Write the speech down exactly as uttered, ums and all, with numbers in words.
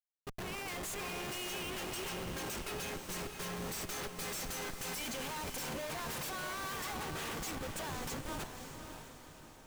Did you have to put up fight? You were dodging up.